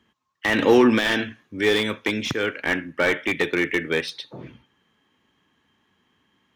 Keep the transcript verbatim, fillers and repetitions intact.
An old man wearing a pink shirt and brightly decorated vest.